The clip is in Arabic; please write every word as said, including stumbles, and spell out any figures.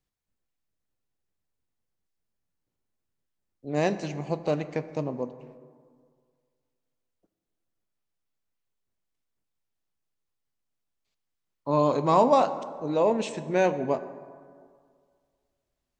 ما انتش بحط عليك كابتنة برضو. اه، ما هو اللي هو مش في دماغه بقى.